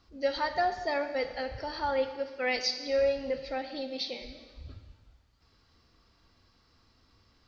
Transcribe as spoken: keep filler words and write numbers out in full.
The hotel served alcoholic beverages during the Prohibition.